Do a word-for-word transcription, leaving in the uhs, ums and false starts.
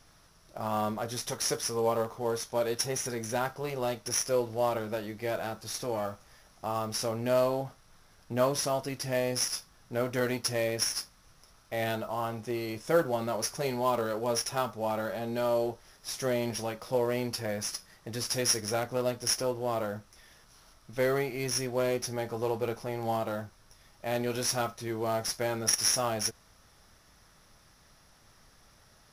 Um, I just took sips of the water, of course, but it tasted exactly like distilled water that you get at the store. Um, so no, no salty taste, no dirty taste. And on the third one, that was clean water, it was tap water, and no strange, like, chlorine taste. It just tastes exactly like distilled water. Very easy way to make a little bit of clean water. And you'll just have to uh, expand this to size.